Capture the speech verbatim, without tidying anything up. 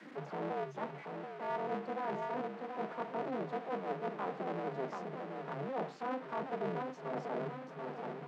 Yeterli olacak. Eğer durarsan o kafa iyice o bölge fark edebileceksin. Yani yoksa fark edilmez sana sana sana sana.